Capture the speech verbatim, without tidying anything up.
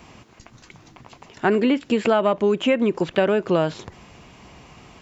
английские слова по учебнику второй класс